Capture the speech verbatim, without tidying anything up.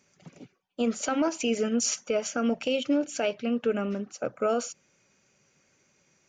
In summer seasons there are some occasional cycling tournaments across